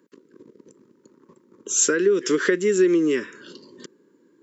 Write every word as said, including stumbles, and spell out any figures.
салют выходи за меня